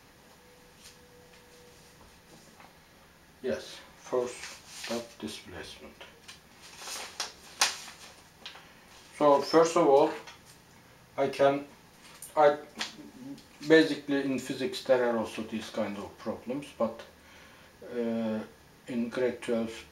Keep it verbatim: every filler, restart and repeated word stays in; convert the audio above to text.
Yes, force dot displacement. So first of all, I can, I basically in physics there are also these kind of problems, but uh, in grade twelve